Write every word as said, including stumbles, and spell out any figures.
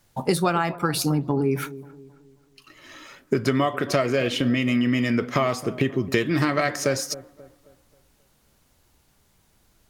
is what I personally believe. The democratization, meaning you mean in the past that people didn't have access to